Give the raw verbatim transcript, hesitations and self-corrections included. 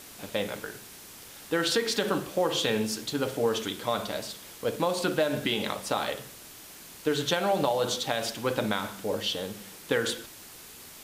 F A member. There are six different portions to the forestry contest, with most of them being outside. There's a general knowledge test with a math portion. There's